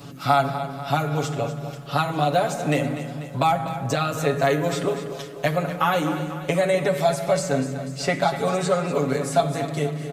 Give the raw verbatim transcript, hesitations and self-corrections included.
হার, হার বসলো, হার mother's name, but যা আছে তাই বসলো। এখন আই, এখানে এটা ফার্স্ট পার্সন, সে কাকে অনুসরণ করবে? সাবজেক্টকে।